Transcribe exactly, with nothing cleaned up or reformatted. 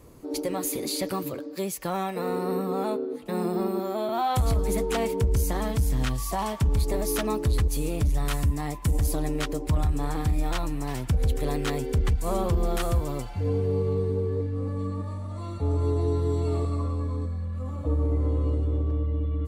J'étais martial, chacun vaut le risque, oh non, non. J'ai pris cette life, sale, sale, sale. J'te veux seulement quand je tease la night. Elle sort les métaux pour la maille, oh my. J'ai pris la night, oh, oh, oh.